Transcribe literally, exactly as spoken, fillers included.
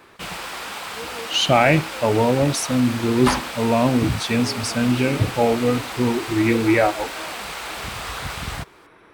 Shy, however, soon goes along with Jane's messenger over to Liu Yao.